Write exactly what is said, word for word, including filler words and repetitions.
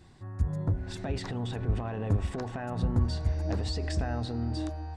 Space can also be provided over four thousand, over six thousand,